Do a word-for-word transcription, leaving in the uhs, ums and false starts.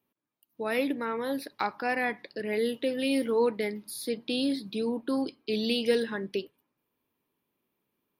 Wild mammals occur at relatively low densities due to illegal hunting.